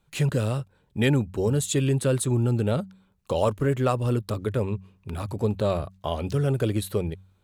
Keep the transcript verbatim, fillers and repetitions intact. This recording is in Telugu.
ముఖ్యంగా నేను బోనస్ చెల్లించాల్సి ఉన్నందున కార్పొరేట్ లాభాలు తగ్గటం నాకు కొంత ఆందోళన కలిగిస్తోంది.